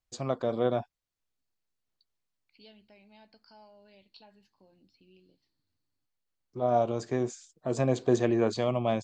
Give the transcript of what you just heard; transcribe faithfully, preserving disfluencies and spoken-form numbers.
en la carrera. Sí, a mí también me ha tocado ver clases con civiles. Claro, es que es- hacen especialización o